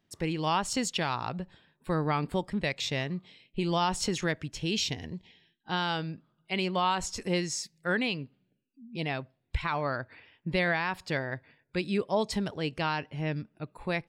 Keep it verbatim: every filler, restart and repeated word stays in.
but he lost his job for a wrongful conviction. He lost his reputation, um, and he lost his earning, you know, power thereafter. But you ultimately got him a quick